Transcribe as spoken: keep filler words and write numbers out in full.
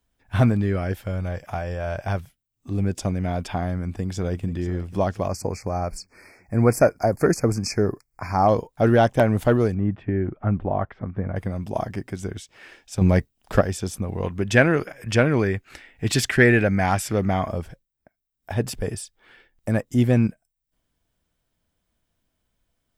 on the new iPhone, I, I uh, have limits on the amount of time and things that I can do. Exactly. Blocked a lot of social apps. And what's that? At first, I wasn't sure how I'd react to that. And if I really need to unblock something, I can unblock it because there's some like crisis in the world. But generally, generally, it just created a massive amount of headspace. And even